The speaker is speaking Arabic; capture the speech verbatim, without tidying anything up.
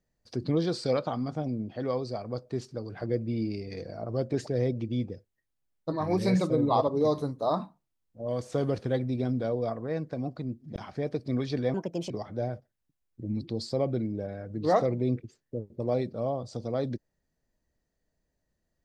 تكنولوجيا السيارات عامة حلوة أوي زي عربيات تسلا والحاجات دي. عربيات تسلا هي الجديدة، انت اللي مهووس هي انت السايبر. بالعربيات انت، اه. اه السايبر تراك دي جامدة أوي. عربية أنت ممكن فيها تكنولوجيا اللي هي ممكن تمشي لوحدها، ومتوصلة بال بجد؟ بالستار لينك ساتلايت. اه ساتلايت